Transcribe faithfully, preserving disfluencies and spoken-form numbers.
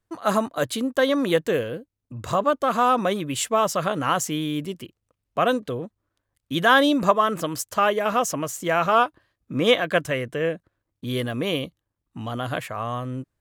अहम् अचिन्तयं यत् भवतः मयि विश्वासः नासीदिति, परन्तु इदानीं भवान् संस्थायाः समस्याः मे अकथयत्, येन मे मनः शान्तम्।